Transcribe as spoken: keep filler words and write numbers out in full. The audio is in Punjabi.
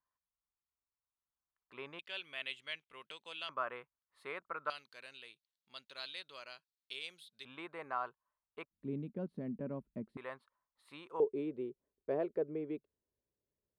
ਕਲੀਨਿਕਲ ਮੈਨੇਜਮੈਂਟ ਪ੍ਰੋਟੋਕਾਲਾਂ ਬਾਰੇ ਸੇਧ ਪ੍ਰਦਾਨ ਕਰਨ ਲਈ ਮੰਤਰਾਲੇ ਦੁਆਰਾ ਏਮਸ, ਦਿੱਲੀ ਦੇ ਨਾਲ ਇੱਕ ਕਲੀਨਿਕਲ ਸੈਂਟਰ ਆਫ ਐਕਸੀਲੈਂਸ ਸੀ ਓ ਈ ਦੀ ਪਹਿਲਕਦਮੀ ਵੀ